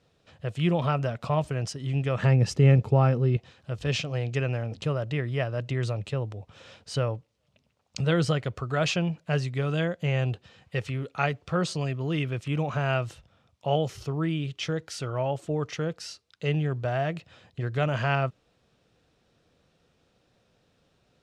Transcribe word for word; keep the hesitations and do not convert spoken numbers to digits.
If you don't have that confidence that you can go hang a stand quietly, efficiently, and get in there and kill that deer, yeah, that deer's unkillable. So there's like a progression as you go there. And if you, I personally believe if you don't have all three tricks or all four tricks in your bag, you're going to have